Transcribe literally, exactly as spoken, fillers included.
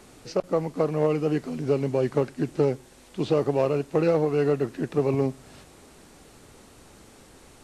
ऐसा काम करने वाले का भी अकाली दल ने बाईकाट किया। तुसीं अखबारां 'च पढ़िया होवेगा डिकटेटर वालों